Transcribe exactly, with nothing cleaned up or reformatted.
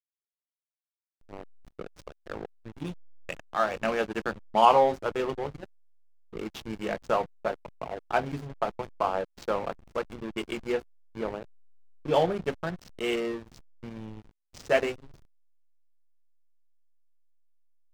All right, now we have the different models available here. The H D D X L five point five. I'm using five point five, so I can select either the A B S or P L A. The only difference is the settings